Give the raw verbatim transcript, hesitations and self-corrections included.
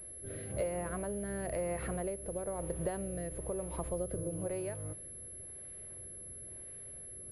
عملنا حملات تبرع بالدم في كل محافظات الجمهورية.